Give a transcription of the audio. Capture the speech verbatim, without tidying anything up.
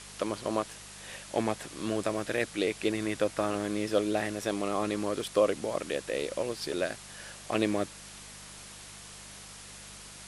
ottamassa omat, omat muutamat repliikkini, niin, tota, noin, niin se oli lähinnä semmoinen animoitu storyboardi, että ei ollut silleen animaatio